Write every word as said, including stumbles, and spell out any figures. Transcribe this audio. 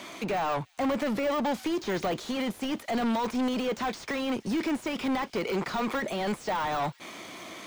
Go. And with available features like heated seats and a multimedia touchscreen, you can stay connected in comfort and style.